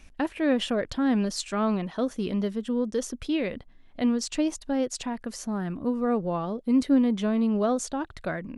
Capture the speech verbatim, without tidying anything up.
After a short time, the strong and healthy individual disappeared, and was traced by its track of slime over a wall into an adjoining well-stocked garden.